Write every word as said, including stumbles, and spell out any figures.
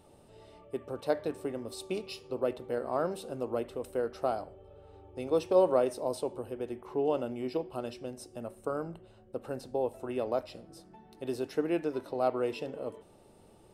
It protected freedom of speech, the right to bear arms, and the right to a fair trial. The English Bill of Rights also prohibited cruel and unusual punishments and affirmed the principle of free elections. It is attributed to the collaboration of